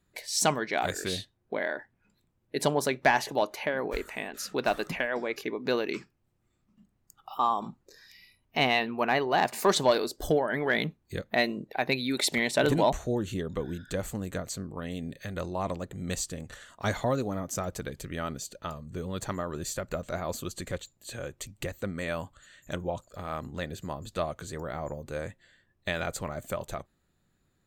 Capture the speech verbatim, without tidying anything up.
summer joggers, where it's almost like basketball tearaway pants without the tearaway capability. Um, and when I left, first of all, it was pouring rain. Yep. And I think you experienced that it as well. It didn't pour here, but we definitely got some rain and a lot of like misting. I hardly went outside today, to be honest. Um, the only time I really stepped out the house was to catch to, to get the mail and walk um, Lena's mom's dog because they were out all day, and that's when I felt how